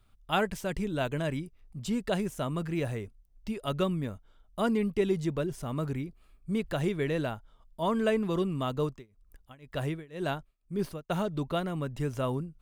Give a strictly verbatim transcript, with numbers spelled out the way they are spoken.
आर्टसाठी लागणारी जी काही सामग्री आहे ती अगम्य अनइंटेलिजिबल सामग्री मी काही वेळेला ऑनलाईनवरून मागवते आणि काही वेळेला मी स्वतः दुकानामध्ये जाऊन